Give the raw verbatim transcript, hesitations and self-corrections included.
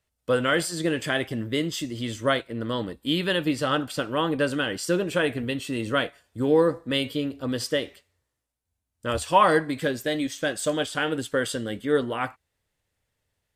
But the narcissist is going to try to convince you that he's right in the moment. Even if he's one hundred percent wrong, it doesn't matter. He's still going to try to convince you that he's right. You're making a mistake. Now, it's hard because then you've spent so much time with this person, like you're locked